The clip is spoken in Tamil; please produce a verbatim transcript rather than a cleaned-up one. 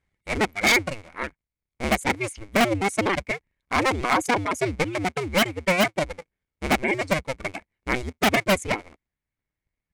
என்ன விளையாடுறீங்களா? உங்க சர்வீஸ் இவ்வளவு மோசமா இருக்கு, ஆனா மாசம் மாசம் பில்லு மட்டும் ஏறிக்கிட்டே போகுது. உங்க மேனேஜரை கூப்பிடுங்க, நான் இப்பவே பேசி ஆகணும்.